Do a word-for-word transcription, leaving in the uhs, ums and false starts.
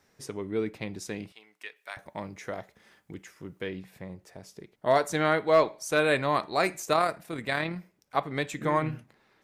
So we're really keen to see him get back on track, which would be fantastic. All right, Simo. Well, Saturday night, late start for the game up at Metricon. Mm.